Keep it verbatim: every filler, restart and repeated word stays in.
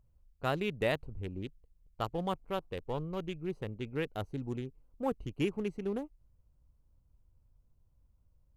কালি death ভেলীত তাপমাত্ৰা তেপন্ন degree centigrade আছিল বুলি মই ঠিকেই শুনিছিলোঁনে?